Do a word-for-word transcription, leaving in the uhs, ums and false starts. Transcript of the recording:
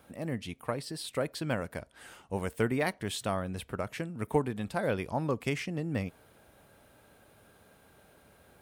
Energy crisis strikes America. Over thirty actors star in this production, recorded entirely on location in Maine.